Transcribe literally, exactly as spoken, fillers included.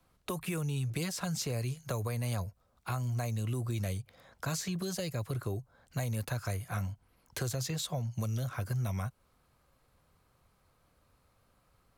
टकिअ'नि बे सानसेयारि दावबायनायाव आं नायनो लुगैनाय गासैबो जायगाफोरखौ नायनो थाखाय आं थोजासे सम मोन्नो हागोन नामा?